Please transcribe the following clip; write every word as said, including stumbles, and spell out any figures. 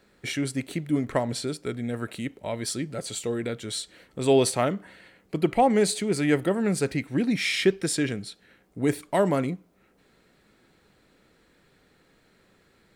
issues. They keep doing promises that they never keep. Obviously, that's a story that just as old as time. But the problem is, too, is that you have governments that take really shit decisions with our money.